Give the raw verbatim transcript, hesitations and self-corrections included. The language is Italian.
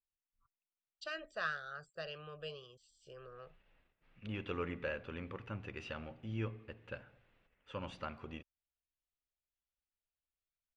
Senza staremmo benissimo. Io te lo ripeto, l'importante è che siamo io e te. Sono stanco di